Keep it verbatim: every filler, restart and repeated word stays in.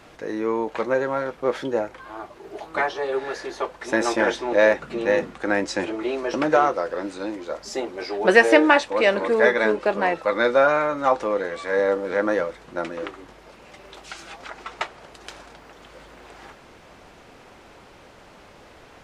E o corneiro é mais aprofundado. Ah, o rocajo é uma assim só pequenino, não cresce muito é, pequenino. É, pequenino, sim. Mas também dá, dá grandezinho já. Sim, mas o outro Mas é sempre mais pequeno o que, o, é grande, que o carneiro. O carneiro dá na altura, já é, já é maior, dá maior.